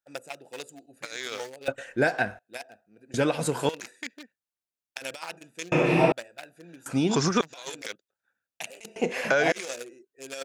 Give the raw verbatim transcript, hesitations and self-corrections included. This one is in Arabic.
محمد سعد وخلاص وفي أيوه. الموضوع ده لا لا مش ده اللي حصل خالص. انا بعد الفيلم بعد الفيلم بسنين خصوصا في عوكل ايوه